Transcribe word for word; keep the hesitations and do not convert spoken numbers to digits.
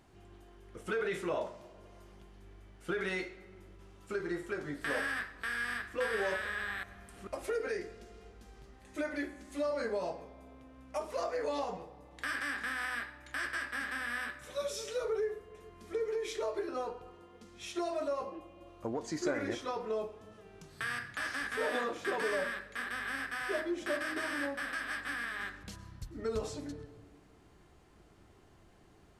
Flippity flop. Flippity, flippity, flippity flop. Floppy wop. A flippity, flippity, floppy wop. A floppy wop. Flippity, flippity, sloppy lop. Slobber lop. Oh, what's he saying? Flippity, slob lop. Slobber, slobber lop. Floppy, slobber lop. Philosophy.